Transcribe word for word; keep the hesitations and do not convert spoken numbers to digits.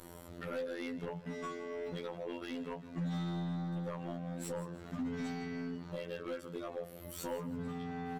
re de intro, digamos lo de intro, digamos sol, en el verso digamos sol,